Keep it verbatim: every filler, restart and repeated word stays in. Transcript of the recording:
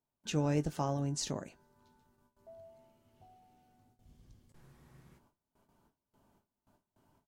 Enjoy the following story.